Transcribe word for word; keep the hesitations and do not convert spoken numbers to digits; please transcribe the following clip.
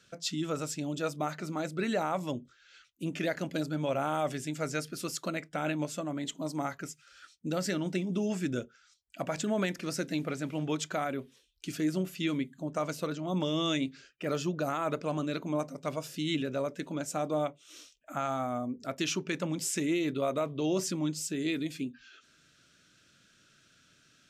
ativas, assim, onde as marcas mais brilhavam em criar campanhas memoráveis, em fazer as pessoas se conectarem emocionalmente com as marcas. Então, assim, eu não tenho dúvida. A partir do momento que você tem, por exemplo, um Boticário que fez um filme que contava a história de uma mãe, que era julgada pela maneira como ela tratava a filha, dela ter começado a, a, a ter chupeta muito cedo, a dar doce muito cedo, enfim.